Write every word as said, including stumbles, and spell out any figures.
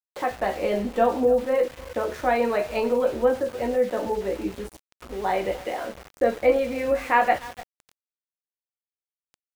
tuck that in. Don't move it. Don't try and like angle it. Once it's in there, don't move it. You just glide it down. So if any of you have it